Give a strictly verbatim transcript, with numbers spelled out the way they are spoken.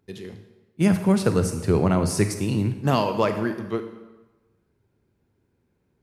Did you? Yeah, of course I listened to it when I was sixteen. No, like, re- but